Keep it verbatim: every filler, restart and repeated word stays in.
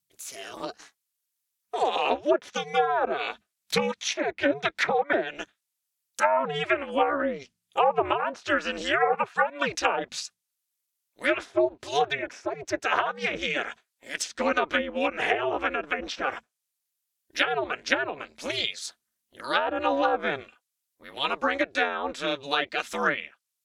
two. Oh, what's the matter? Too chicken to come in. Don't even worry. All the monsters in here are the friendly types. We're so bloody excited to have you here. It's gonna be one hell of an adventure. Gentlemen, gentlemen, please. You're at an eleven. We want to bring it down to like a three.